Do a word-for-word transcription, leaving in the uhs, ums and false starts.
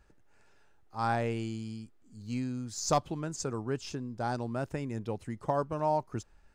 I use supplements that are rich in diethylmethane, indole three carbinol.